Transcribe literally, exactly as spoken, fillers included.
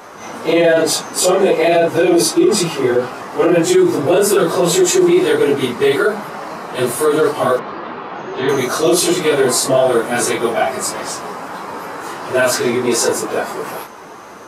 And so I'm going to add those into here. What I'm going to do, the ones that are closer to me, they're going to be bigger and further apart. They're going to be closer together and smaller as they go back in space. And that's going to give me a sense of depth with them.